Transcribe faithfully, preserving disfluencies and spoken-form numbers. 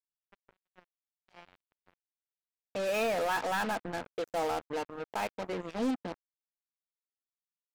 É, lá, lá na, na pessoal lá do lado do meu pai, quando eles juntam,